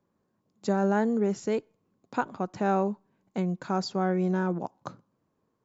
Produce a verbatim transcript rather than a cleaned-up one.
Jalan Resak Park Hotel and Casuarina Walk